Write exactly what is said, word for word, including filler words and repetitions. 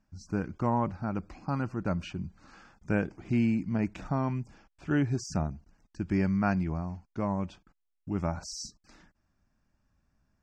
that God had a plan of redemption, that he may come through his Son to be Emmanuel, God with us.